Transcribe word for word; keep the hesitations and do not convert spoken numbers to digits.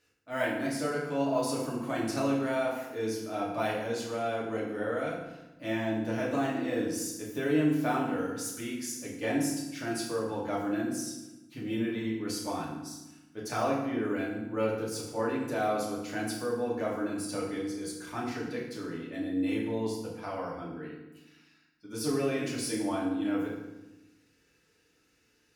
All right, next article, also from Cointelegraph, is uh, by Ezra Reguera, and the headline is, Ethereum founder speaks against transferable governance, community responds. Vitalik Buterin wrote that supporting DAOs with transferable governance tokens is contradictory and enables the power hungry. So this is a really interesting one. You know,